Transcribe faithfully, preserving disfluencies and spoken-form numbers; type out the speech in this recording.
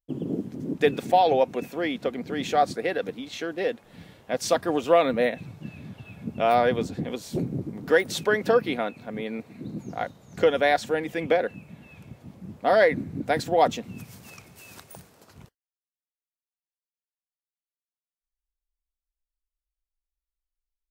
did the follow-up with three. Took him three shots to hit it, but he sure did. That sucker was running, man. Uh, it was it was a great spring turkey hunt. I mean, I couldn't have asked for anything better. All right, thanks for watching.